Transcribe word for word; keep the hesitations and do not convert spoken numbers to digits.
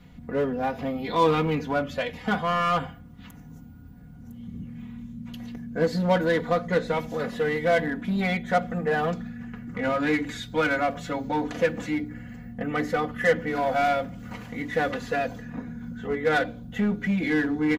Whatever that thing. Oh, that means website. Haha. This is what they've hooked us up with. So you got your pH up and down. You know, they split it up so both Tipsy and myself, Trippy, all have each have a set. So we got two P or we